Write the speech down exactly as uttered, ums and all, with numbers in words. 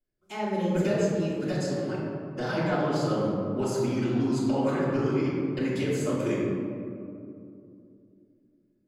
evidence but that's, against you. But that's the point. The high dollar sum was for you to lose all credibility and to get something